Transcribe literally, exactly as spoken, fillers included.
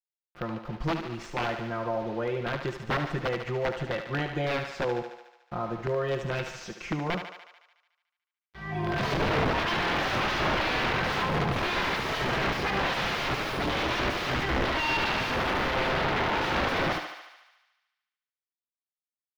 from completely sliding out all the way, and I just bolted that drawer to that rib there, so uh, the drawer is nice and secure.